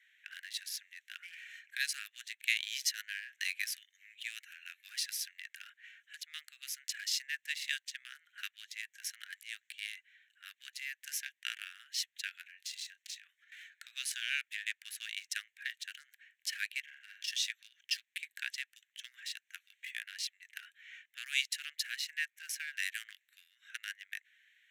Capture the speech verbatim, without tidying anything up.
않으셨습니다. 그래서 아버지께 이 잔을 내게서 옮겨 달라고 하셨습니다. 하지만 그것은 자신의 뜻이었지만 아버지의 뜻은 아니었기에 아버지의 뜻을 따라 십자가를 지셨지요. 그것을 빌립보서 이 장 팔 절은 자기를 낮추시고 죽기까지 복종하셨다고 표현하십니다. 바로 이처럼 자신의 뜻을 내려놓고 하나님의